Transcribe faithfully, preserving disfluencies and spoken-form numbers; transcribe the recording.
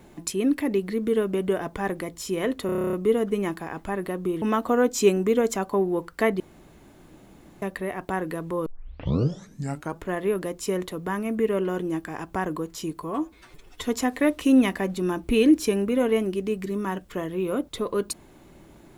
Tin ka digri biro bedo apar gachiel to biro dhi nyaka apar gabiriyo, kuma koro chieng' biro chako wuok ka digri chakre apar gaboro nyaka prariyo gachiel to bang'e biro lor nyaka apar gochiko. To chakre kiny nyaka Jumapil chieng' biro rieny gi digri mar prariyo to oti